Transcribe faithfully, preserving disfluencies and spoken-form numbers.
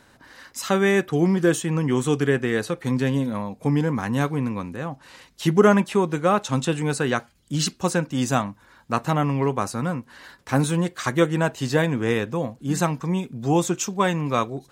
사회에 도움이 될 수 있는 요소들에 대해서 굉장히 어, 고민을 많이 하고 있는 건데요. 기부라는 키워드가 전체 중에서 약 이십 퍼센트 이상 나타나는 걸로 봐서는 단순히 가격이나 디자인 외에도 이 상품이 무엇을 추구하는가하고